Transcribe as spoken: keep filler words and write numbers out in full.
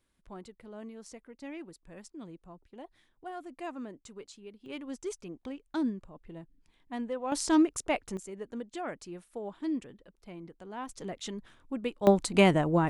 Appointed Colonial Secretary was personally popular, while the government to which he adhered was distinctly unpopular, and there was some expectancy that the majority of four hundred obtained at the last election would be altogether wiped